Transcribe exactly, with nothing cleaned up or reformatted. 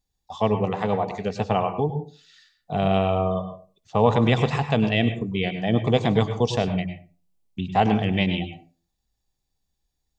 تخرج ولا حاجه وبعد كده سافر على طول. آه فهو كان بياخد حتى من ايام الكليه، يعني من ايام الكليه كان بياخد كورس الماني، بيتعلم الماني يعني.